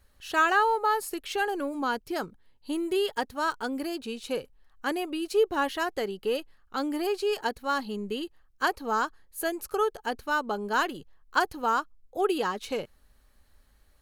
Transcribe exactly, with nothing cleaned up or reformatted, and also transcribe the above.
શાળાઓમાં શિક્ષણનું માધ્યમ હિન્દી અથવા અંગ્રેજી છે અને બીજી ભાષા તરીકે અંગ્રેજી અથવા હિન્દી અથવા સંસ્કૃત અથવા બંગાળી અથવા ઉડિયા છે.